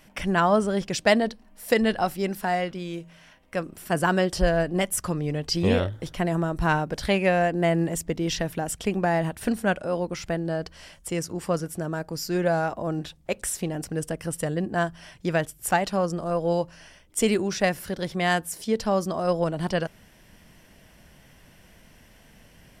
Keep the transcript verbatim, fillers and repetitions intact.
knauserig gespendet, findet auf jeden Fall die ge- versammelte Netz-Community. Ja. Ich kann ja auch mal ein paar Beträge nennen. S P D-Chef Lars Klingbeil hat fünfhundert Euro gespendet, C S U-Vorsitzender Markus Söder und Ex-Finanzminister Christian Lindner jeweils zweitausend Euro, C D U-Chef Friedrich Merz viertausend Euro und dann hat er das